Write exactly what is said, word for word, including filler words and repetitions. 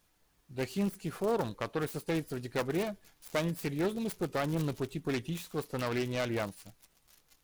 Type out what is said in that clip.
Дохинский форум, который состоится в декабре, станет серьезным испытанием на пути политического становления Альянса.